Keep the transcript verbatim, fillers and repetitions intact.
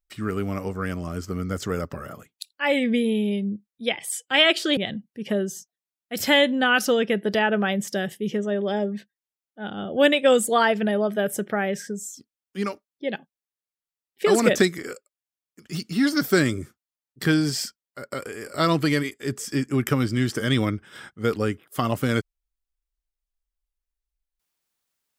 if you really want to overanalyze them, and that's right up our alley. I mean, yes. I actually, again, because I tend not to look at the data mine stuff because I love uh, when it goes live, and I love that surprise because, you know, you know, feels I want to take, uh, here's the thing, because I, I don't think any, it's, it would come as news to anyone that like Final Fantasy